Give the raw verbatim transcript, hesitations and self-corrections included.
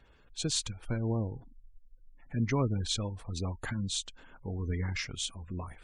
Sister, farewell. Enjoy thyself as thou canst over the ashes of life.